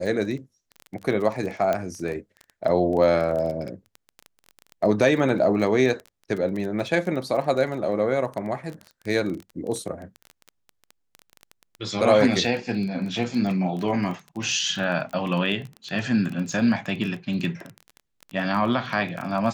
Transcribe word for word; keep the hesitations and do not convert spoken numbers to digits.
الخيالة دي ممكن الواحد يحققها ازاي؟ او آه، او دايما الاولوية تبقى لمين؟ انا شايف ان بصراحة دايما الاولوية رقم واحد هي ال- الاسرة يعني. انت بصراحة أنا رأيك ايه؟ شايف إن أنا شايف إن الموضوع ما فيهوش آه، أولوية. شايف إن الإنسان محتاج الاتنين جدا. يعني هقول لك حاجة، أنا